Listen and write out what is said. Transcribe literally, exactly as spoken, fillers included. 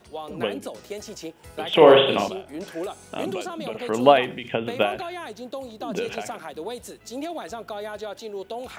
往南走，天气晴，来看云图了。云图上面我们可以注意到，北方高压已经东移到接近上海的位置，今天晚上高压就要进入东海。